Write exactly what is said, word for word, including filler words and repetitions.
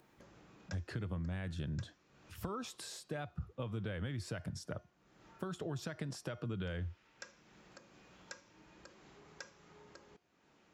I could have imagined. First step of the day, maybe second step. First or second step of the day.